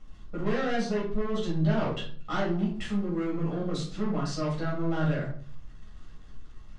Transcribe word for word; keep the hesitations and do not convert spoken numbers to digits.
But whereas they paused in doubt, I leaped from the room and almost threw myself down the ladder.